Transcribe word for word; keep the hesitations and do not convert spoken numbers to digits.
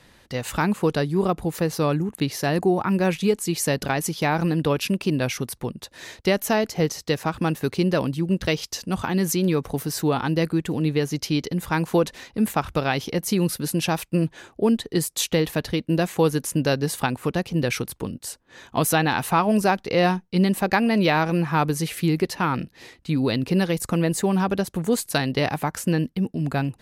Der Frankfurter Juraprofessor Ludwig Salgo engagiert sich seit dreißig Jahren im Deutschen Kinderschutzbund. Derzeit hält der Fachmann für Kinder- und Jugendrecht noch eine Seniorprofessur an der Goethe-Universität in Frankfurt im Fachbereich Erziehungswissenschaften und ist stellvertretender Vorsitzender des Frankfurter Kinderschutzbunds. Aus seiner Erfahrung sagt er, in den vergangenen Jahren habe sich viel getan. Die U N-Kinderrechtskonvention habe das Bewusstsein der Erwachsenen im Umgang